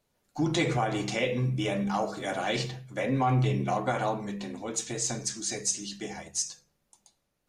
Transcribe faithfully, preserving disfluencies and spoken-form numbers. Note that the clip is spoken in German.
Gute Qualitäten werden auch erreicht, wenn man den Lagerraum mit den Holzfässern zusätzlich beheizt.